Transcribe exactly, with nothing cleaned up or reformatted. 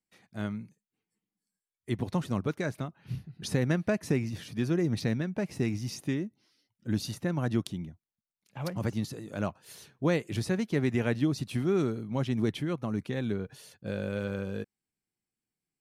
Euh, et pourtant, je suis dans le podcast. Hein. Je savais même pas que ça existait. Je suis désolé, mais je savais même pas que ça existait, le système Radio King. Ah ouais. En fait, une, alors, ouais, je savais qu'il y avait des radios. Si tu veux, moi, j'ai une voiture dans laquelle... Euh,